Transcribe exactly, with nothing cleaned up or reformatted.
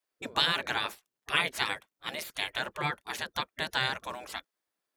Bar graph, pie chart आनी scatter plot अशे तक्ते तयार करूंक शकता.